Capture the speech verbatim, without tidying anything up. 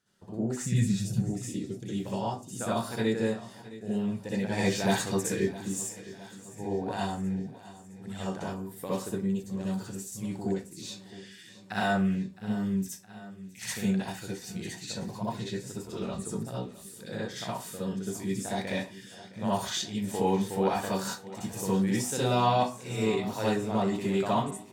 Tabu gewesen, es war ein Tabu gewesen, über private Sachen reden und dann eben hast du recht halt so etwas, wo ähm, ich halt auch auf grosser Bühne zu mir denke, dass es nicht gut ist. Ähm, und ich finde einfach, das Wichtigste, was man machen, ist jetzt das Toleranzumfeld äh, schaffen. Und das würde ich sagen, machst in Form von einfach die Person wissen lassen, hey, man kann jetzt mal irgendwie ganz